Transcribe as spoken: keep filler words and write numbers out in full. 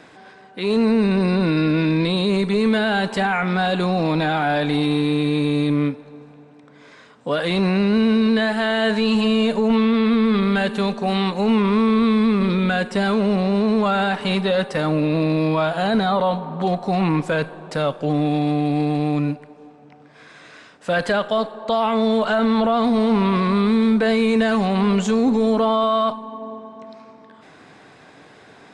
إني بما تعملون عليم وإن هذه أمتكم أمة واحدة وأنا ربكم فاتقون فتقطعوا أمرهم بينهم زبرا